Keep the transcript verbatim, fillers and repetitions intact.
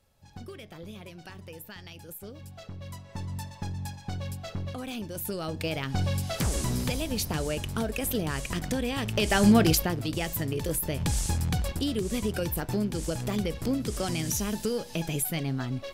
Gure taldearen parte izan nahi duzu? Orain duzu aukera. Telebista hauek aurkezleak, aktoreak eta humoristak bilatzen dituzte. irudebikoitza puntu webtalde puntu comen sartu eta izen eman.